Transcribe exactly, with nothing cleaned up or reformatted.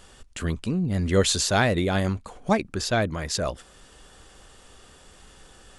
Drinking and your society, I am quite beside myself.